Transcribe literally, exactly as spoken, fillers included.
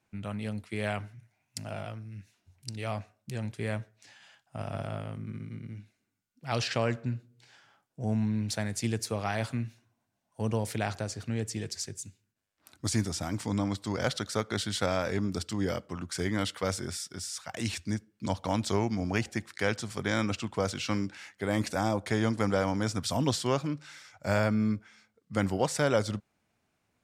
und dann irgendwie, ähm, ja, irgendwie ähm, ausschalten, um seine Ziele zu erreichen oder vielleicht auch sich neue Ziele zu setzen. Was ich interessant gefunden habe, was du erst gesagt hast, ist auch eben, dass du ja, weil du gesehen hast, quasi, es, es reicht nicht nach ganz oben, um richtig Geld zu verdienen, dass du quasi schon gedacht, ah, okay, irgendwann werden wir müssen etwas anderes suchen. Ähm, wenn was sein, also du